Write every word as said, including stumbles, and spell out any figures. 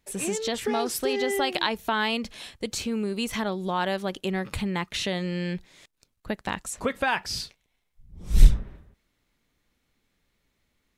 This is just mostly just like, I find the two movies had a lot of like interconnection. Quick facts. Quick facts.